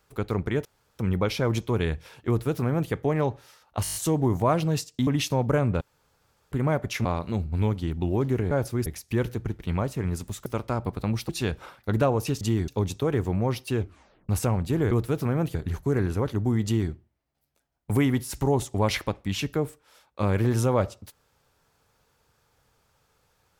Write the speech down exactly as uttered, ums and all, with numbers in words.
в котором при этом небольшая аудитория. И вот в этот момент я понял особую важность и личного бренда. Понимаю, почему ну, многие блогеры, свои эксперты, предприниматели не запускают стартапы, потому что, когда у вас есть идея аудитории, вы можете на самом деле, и вот в этот момент легко реализовать любую идею. Выявить спрос у ваших подписчиков, реализовать